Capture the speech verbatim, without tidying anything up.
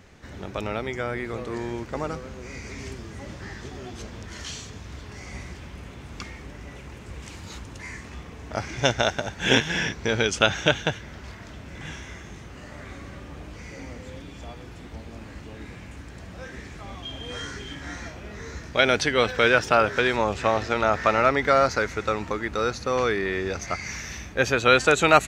Una panorámica aquí con tu cámara. Ya ves. Bueno chicos, pues ya está, despedimos, vamos a hacer unas panorámicas, a disfrutar un poquito de esto y ya está. Es eso, esta es una